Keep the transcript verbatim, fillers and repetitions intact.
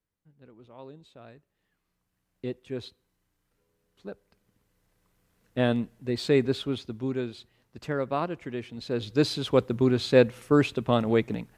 that it was all inside, it just flipped. And they say this was the Buddha's, the Theravada tradition says this is what the Buddha said first upon awakening.